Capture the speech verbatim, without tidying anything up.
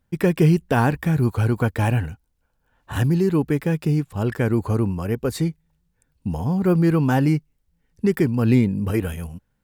केही तारका रुखहरूका कारण हामीले रोपेका केही फलका रुखहरू मरेपछि म र मेरो माली निकै मलिन भइरह्यौँ।